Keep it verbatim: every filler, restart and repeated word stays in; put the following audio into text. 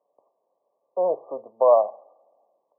О, судьба!